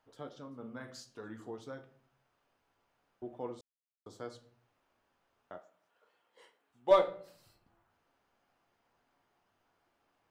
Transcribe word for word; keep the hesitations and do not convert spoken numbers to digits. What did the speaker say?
touch on the next thirty-four seconds. We'll call this assessment. But